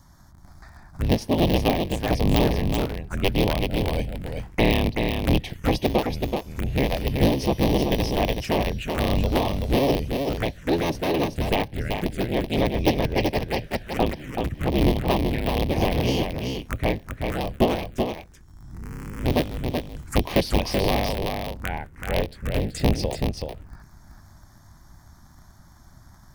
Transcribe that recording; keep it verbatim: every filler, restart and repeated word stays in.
This little design has a motor. I'll give you one, boy. And, and you press the button, the button here, and it builds up a little bit of static charge on the wall, the wall. Okay, well, that's not enough to factor in. It's in your integrated. Probably no problem in all designers. Okay, okay, now, but, but, for Christmas a while, a while back, right, right, tinsel, tinsel.